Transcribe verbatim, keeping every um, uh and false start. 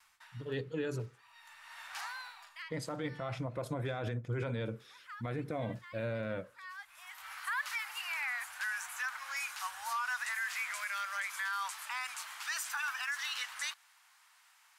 Beleza. Quem sabe eu encaixo na próxima viagem para o Rio de Janeiro. Mas então, é...